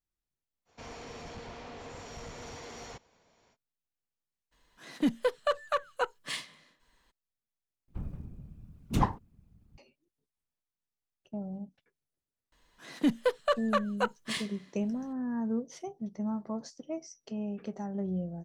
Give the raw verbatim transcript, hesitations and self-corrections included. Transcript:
Qué bueno. Y el tema dulce, el tema postres, ¿qué, qué tal lo llevas?